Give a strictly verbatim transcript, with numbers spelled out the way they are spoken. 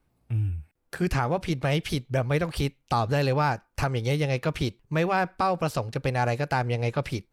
อืมคือถามว่าผิดไหมผิดแบบไม่ต้องคิดตอบได้เลยว่าทำอย่างเงี้ยยังไงก็ผิดไม่ว่าเป้าประสงค์จะเป็นอะไรก็ตามยังไงก็ผิด